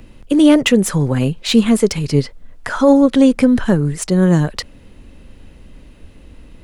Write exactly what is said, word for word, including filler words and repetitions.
In the entrance hallway, she hesitated, coldly composed and alert.